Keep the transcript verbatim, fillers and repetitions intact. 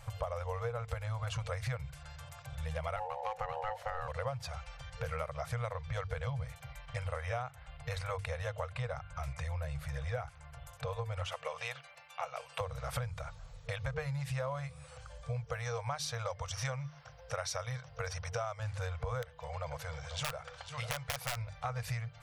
para devolver al P N V su traición. Le llamarán o revancha, pero la relación la rompió el P N V. En realidad es lo que haría cualquiera ante una infidelidad, todo menos aplaudir al autor de la afrenta. El P P inicia hoy un periodo más en la oposición tras salir precipitadamente del poder con una moción de censura, y ya empiezan a decir